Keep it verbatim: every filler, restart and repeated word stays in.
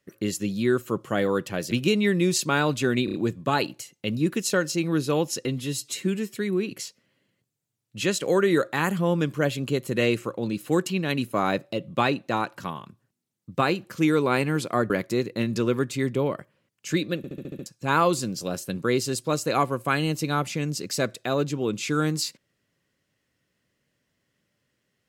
is the year for prioritizing. Begin your new smile journey with Byte, and you could start seeing results in just two to three weeks. Just order your at-home impression kit today for only fourteen ninety-five at byte dot com. Byte clear liners are directed and delivered to your door. Treatment thousands less than braces, plus they offer financing options, accept eligible insurance.